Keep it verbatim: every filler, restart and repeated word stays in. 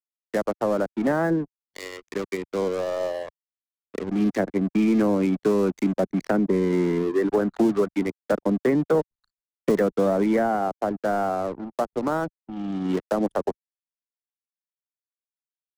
se ha pasado a la final. Eh, creo que todo el hincha argentino y todo el simpatizante del buen fútbol tiene que estar contento, pero todavía falta un paso más y estamos acostumbrados